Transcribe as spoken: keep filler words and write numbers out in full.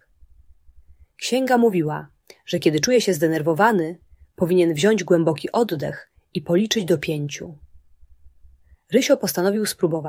Księga mówiła, że kiedy czuje się zdenerwowany, powinien wziąć głęboki oddech i policzyć do pięciu. Rysio postanowił spróbować.